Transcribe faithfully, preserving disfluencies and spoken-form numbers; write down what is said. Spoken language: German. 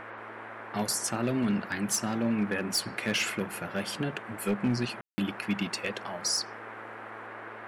Auszahlungen und Einzahlungen werden zum Cashflow verrechnet und wirken sich auf die Liquidität aus.